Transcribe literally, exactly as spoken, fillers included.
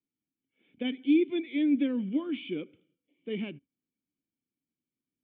that even in their worship, they had